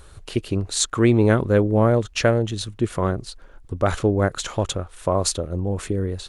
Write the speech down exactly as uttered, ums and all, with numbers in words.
kicking, screaming out their wild challenges of defiance. The battle waxed hotter, faster, and more furious.